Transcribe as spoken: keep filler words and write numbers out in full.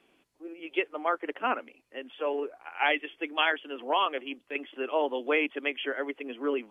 you get in the market economy. And so I just think Meyerson is wrong if he thinks that, oh, the way to make sure everything is really